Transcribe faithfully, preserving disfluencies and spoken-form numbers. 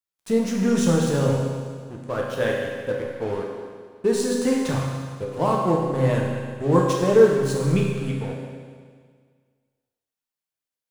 To introduce ourselves, replied Shaggy, stepping forward. This is Tick-Tock, the Clockwork Man, who works better than some meat people.